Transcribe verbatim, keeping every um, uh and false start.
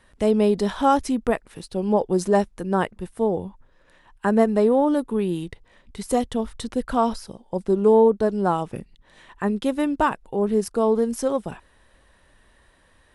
They made a hearty breakfast on what was left the night before, and then they all agreed to set off to the castle of the Lord Dunlavin and give him back all his gold and silver.